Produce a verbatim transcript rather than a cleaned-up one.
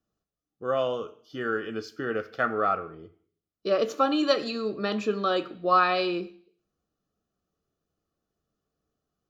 We're all here in a spirit of camaraderie. Yeah, it's funny that you mentioned, like, why